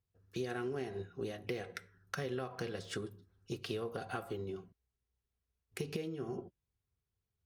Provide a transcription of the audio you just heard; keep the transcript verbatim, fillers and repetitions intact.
pyerangwen wiye adek ka ilokke lacuc i Kioga Avenue. Ki kenyo